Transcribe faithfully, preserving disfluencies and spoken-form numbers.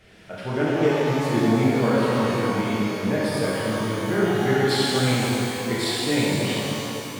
We're going to get into the meat part of the next section, which is a very, very strange exchange